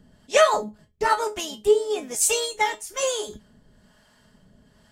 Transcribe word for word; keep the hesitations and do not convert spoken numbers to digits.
Yo, double B D in the C, that's me!